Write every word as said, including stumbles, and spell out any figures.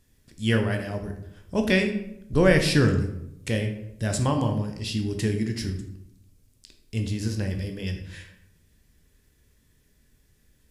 Yeah, right, Albert. Okay, go ask Shirley. Okay, that's my mama, and she will tell you the truth. In Jesus' name, amen.